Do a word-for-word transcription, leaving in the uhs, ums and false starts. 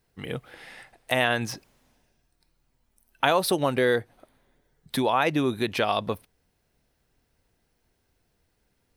from you. And I also wonder, do I do a good job of